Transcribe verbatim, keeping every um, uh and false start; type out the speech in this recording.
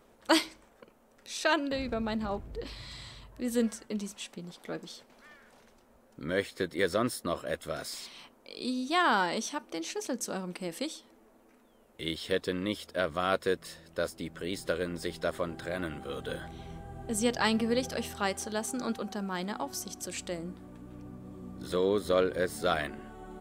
Schande über mein Haupt. Wir sind in diesem Spiel nicht gläubig. Möchtet ihr sonst noch etwas? Ja, ich habe den Schlüssel zu eurem Käfig. Ich hätte nicht erwartet, dass die Priesterin sich davon trennen würde. Sie hat eingewilligt, euch freizulassen und unter meine Aufsicht zu stellen. So soll es sein.